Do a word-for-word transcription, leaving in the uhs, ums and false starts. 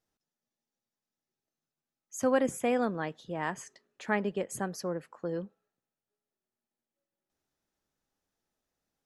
So what is Salem like? He asked, trying to get some sort of clue.